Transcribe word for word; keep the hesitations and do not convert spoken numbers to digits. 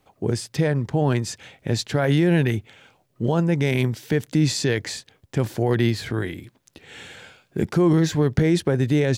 was ten points as Tri-Unity won the game fifty-six to forty-three. The Cougars were paced by the Diaz